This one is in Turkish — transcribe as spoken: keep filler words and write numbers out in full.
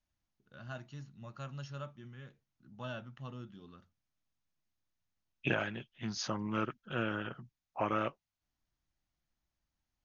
Herkes makarna şarap yemeye baya bir para ödüyorlar. Yani insanlar e, para